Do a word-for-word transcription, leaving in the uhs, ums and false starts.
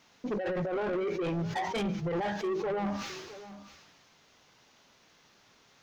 per il valore dei beni ai sensi dell'articolo